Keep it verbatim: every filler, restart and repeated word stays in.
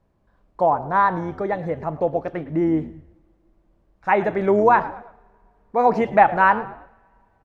ก่อนหน้านี้ก็ยังเห็นทำตัวปกติดีใครจะไปรู้อะว่าเขาคิดแบบนั้น